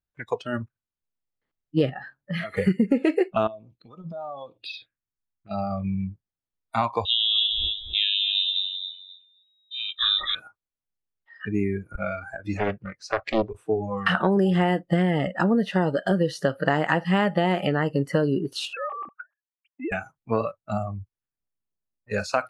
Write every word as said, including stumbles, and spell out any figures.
technical term? Yeah. Okay. um, what about um, alcohol? Have you uh, have you had like sake before? I only had that. I want to try all the other stuff, but I I've had that, and I can tell you it's strong. Yeah. Well, um, yeah, sake